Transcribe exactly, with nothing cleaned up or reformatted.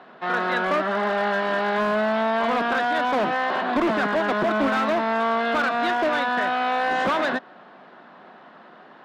trescientos. Vámonos, trescientos. Cruce a fondo por tu lado para ciento veinte. Suave.